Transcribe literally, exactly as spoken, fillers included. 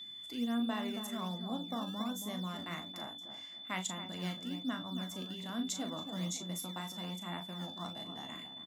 ایران برای تعامل با ما ضمانت داد. هرچند باید دید مقامات ایران چه واکنشی به صحبت‌های طرف مقابل دارند.